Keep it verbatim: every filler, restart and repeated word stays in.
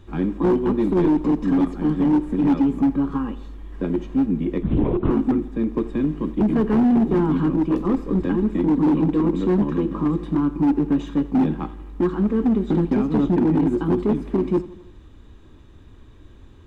Einfuhren und den Wert von über Transparenz in diesem Bereich. Damit stiegen die Exporte um fünfzehn Prozent und die Im vergangenen Jahr haben die Aus- und Einfuhren in Deutschland Rekordmarken überschritten. Nach Angaben des Statistischen Bundesamtes für die